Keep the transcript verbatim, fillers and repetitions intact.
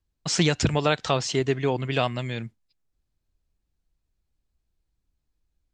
Nasıl yatırım olarak tavsiye edebiliyor onu bile anlamıyorum.